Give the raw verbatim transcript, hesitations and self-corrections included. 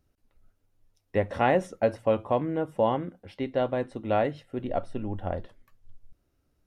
Der Kreis als vollkommene Form steht dabei zugleich für die Absolutheit.